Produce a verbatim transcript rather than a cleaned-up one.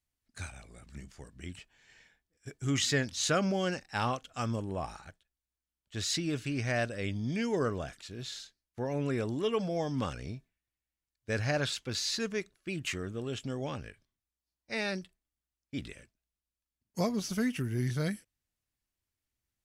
God, I love Newport Beach, who sent someone out on the lot to see if he had a newer Lexus for only a little more money that had a specific feature the listener wanted. And he did. What was the feature, did he say?